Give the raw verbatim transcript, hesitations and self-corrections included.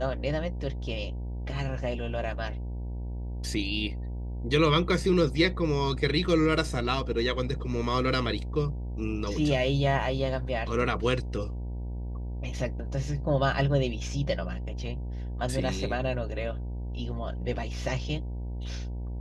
No, netamente porque me carga el olor a mar. Sí. Yo lo banco hace unos días como que rico el olor a salado, pero ya cuando es como más olor a marisco, no mucho. Sí, ahí ya, ahí ya cambia. Olor a puerto. Exacto, entonces es como más algo de visita nomás, ¿cachai? Más de sí. Una semana no creo. Y como de paisaje.